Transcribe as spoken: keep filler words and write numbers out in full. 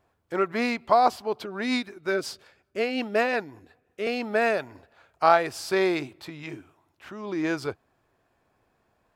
It would be possible to read this, amen, amen, I say to you. Truly is a